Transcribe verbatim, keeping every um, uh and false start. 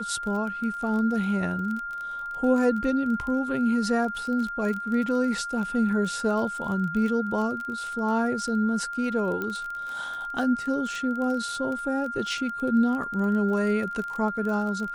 spot he found the hen, who had been improving his absence by greedily stuffing herself on beetle-bugs, flies, and mosquitoes, until she was so fat that she could not run away at the crocodile's